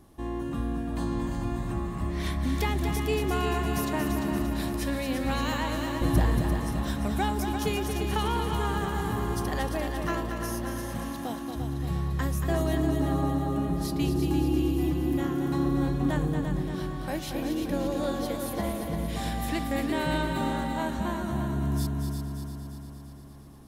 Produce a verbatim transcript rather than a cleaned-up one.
Flickering out.